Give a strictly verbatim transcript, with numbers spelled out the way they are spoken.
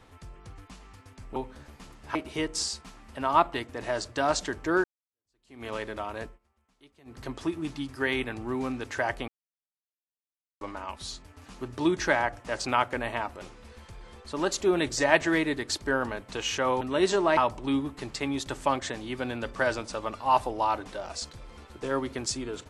Well, light hits an optic that has dust or dirt accumulated on it, it can completely degrade and ruin the tracking of a mouse. With BlueTrack, that's not going to happen. So let's do an exaggerated experiment to show in laser light how blue continues to function even in the presence of an awful lot of dust. So there we can see there's